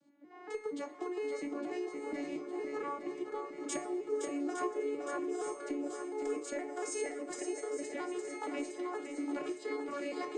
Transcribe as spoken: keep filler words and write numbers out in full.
C'è un